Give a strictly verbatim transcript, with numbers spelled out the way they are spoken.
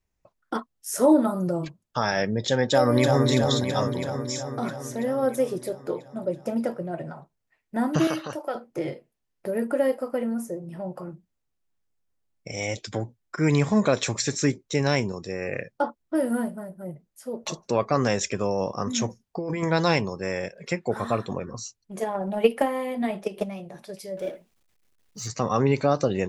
あ、そうなんだ。はい。めちゃめちゃあの日本人も好き、合うと思います。あ、それはぜひちょっと、なんか行ってみたくなるな。南米とかってどれくらいかかります日本から？えっと、僕、日本から直接行ってないので、あ、はいはいはいはい。そうちょっか。とわかんないですけど、あの直うん。行便がないので、結構かかるとあ思います。ーじゃあ乗り換えないといけないんだ、途中で。多分アメリカあたりで